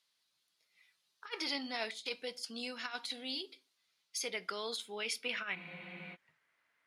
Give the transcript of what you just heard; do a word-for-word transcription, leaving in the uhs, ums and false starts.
"I didn't know shepherds knew how to read," said a girl's voice behind me.